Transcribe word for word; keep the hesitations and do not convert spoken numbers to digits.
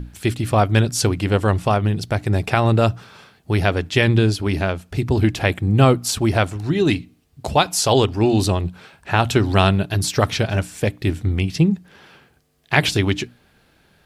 fifty-five minutes, so we give everyone five minutes back in their calendar. We have agendas. We have people who take notes. We have really quite solid rules on how to run and structure an effective meeting, actually, which